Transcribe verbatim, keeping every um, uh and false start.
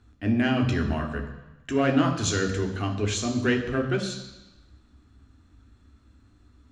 And now, dear Margaret, do I not deserve to accomplish some great purpose?